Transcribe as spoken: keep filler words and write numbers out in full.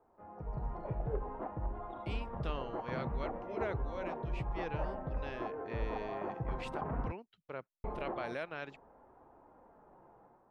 Então, é agora, por agora, eu estou esperando, né, é, eu estar pronto para trabalhar na área de